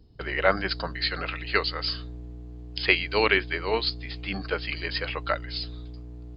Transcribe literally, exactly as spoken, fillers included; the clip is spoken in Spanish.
de grandes convicciones religiosas, seguidores de dos distintas iglesias locales.